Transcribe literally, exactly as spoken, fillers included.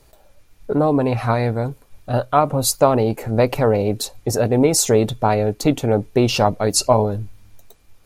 Normally, however, an apostolic vicariate is administered by a titular bishop of its own.